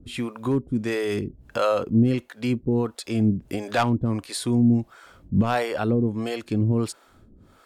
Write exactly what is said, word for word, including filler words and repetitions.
she would go to the uh, milk depot in, in downtown Kisumu, buy a lot of milk in wholesale.